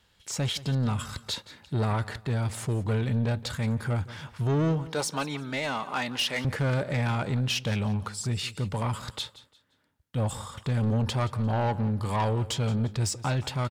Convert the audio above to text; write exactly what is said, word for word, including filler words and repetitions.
Zechte Nacht lag der Vogel in der Tränke, wo, dass man ihm mehr einschenke, er in Stellung sich gebracht. Doch der Montagmorgen graute mit des Alltags